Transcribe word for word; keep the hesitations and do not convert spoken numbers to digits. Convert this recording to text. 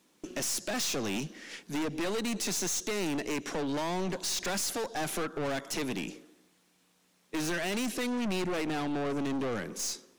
especially the ability to sustain a prolonged stressful effort or activity. Is there anything we need right now more than endurance?